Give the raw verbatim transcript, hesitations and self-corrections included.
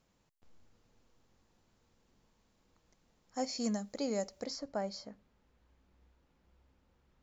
афина привет просыпайся